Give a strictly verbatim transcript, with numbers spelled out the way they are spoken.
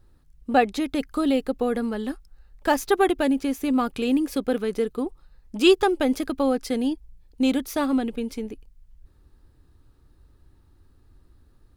Budget ఎక్కువ లేకపోవడం వల్ల కష్టపడి పనిచేసే మా క్లీనింగ్ సూపర్వైజర్కు జీతం పెంచకపోవచ్చని నిరుత్సాహమనిపించింది.